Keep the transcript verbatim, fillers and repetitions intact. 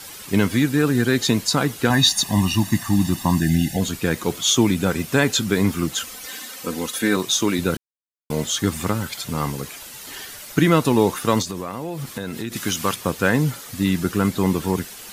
In een vierdelige reeks in Zeitgeist onderzoek ik hoe de pandemie onze kijk op solidariteit beïnvloedt. Er wordt veel solidariteit van ons gevraagd, namelijk. Primatoloog Frans de Waal en ethicus Bart Patijn, die beklemtoonde vorige